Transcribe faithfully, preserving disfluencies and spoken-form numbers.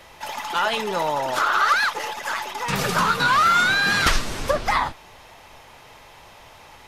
愛のはあ